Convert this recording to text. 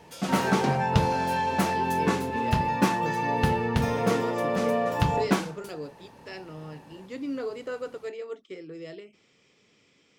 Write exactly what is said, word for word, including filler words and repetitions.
No sé, a lo mejor una gotita, no, yo ni una gotita tampoco tocaría porque lo ideal es